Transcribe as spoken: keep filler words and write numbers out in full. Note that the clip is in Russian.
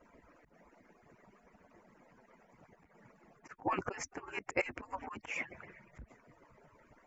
Сколько стоит Apple Watch?